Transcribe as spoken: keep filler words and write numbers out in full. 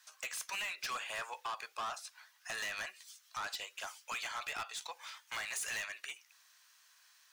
exponent जो है वो आपके पास इलेवन आ जाएगा और यहाँ पे आप इसको माइनस इलेवन भी